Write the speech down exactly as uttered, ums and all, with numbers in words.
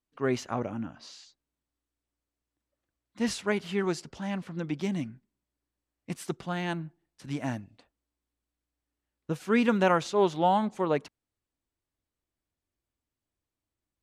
grace out on us. This right here was the plan from the beginning. It's the plan to the end. The freedom that our souls long for, like